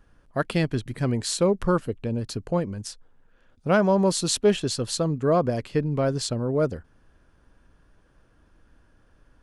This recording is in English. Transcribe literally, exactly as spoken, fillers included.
Our camp is becoming so perfect in its appointments that I am almost suspicious of some drawback hidden by the summer weather.